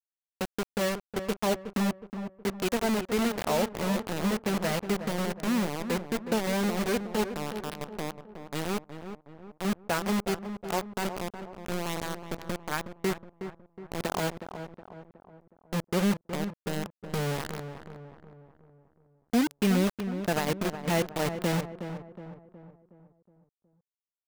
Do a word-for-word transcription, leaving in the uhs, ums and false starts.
Verweiblichkeit heute